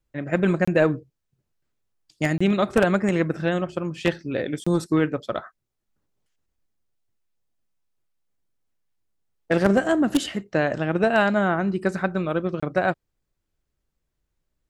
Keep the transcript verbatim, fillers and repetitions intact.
يعني بحب المكان ده قوي. يعني دي من اكتر الاماكن اللي بتخليني اروح شرم الشيخ، ل- لسوهو سكوير ده بصراحه. الغردقه ما فيش حته، الغردقه انا عندي كذا حد من قرايبي في الغردقه.